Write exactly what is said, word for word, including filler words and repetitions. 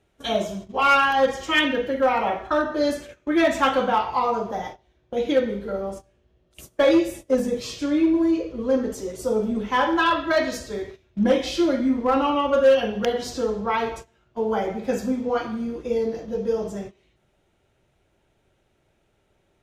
as wives, trying to figure out our purpose. We're going to talk about all of that. But hear me, girls. Space is extremely limited. So if you have not registered, make sure you run on over there and register right away because we want you in the building.